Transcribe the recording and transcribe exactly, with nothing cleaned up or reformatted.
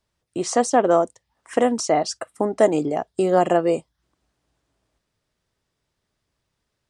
i sacerdot Francesc Fontanella i Garraver.